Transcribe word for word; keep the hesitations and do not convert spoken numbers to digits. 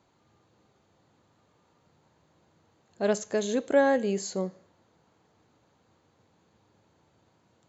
расскажи про алису